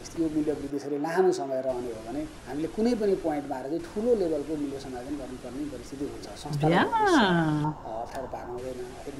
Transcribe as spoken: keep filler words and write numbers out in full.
यो मूल्य वृद्धि यसरी लामो समय रहने हो भने हामीले कुनै पनि पोइन्टमा आएर चाहिँ ठुलो लेभलको मूल्य समायोजन गर्नुपर्ने परिस्थिति हुन्छ। संस्थाले अप्ठ्यारो पार्नु हुँदैन।